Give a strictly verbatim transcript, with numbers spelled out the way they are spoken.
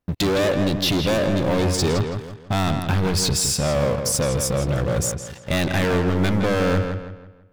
do it and achieve it, and you always do. Um, I was just so, so, so nervous. And I remember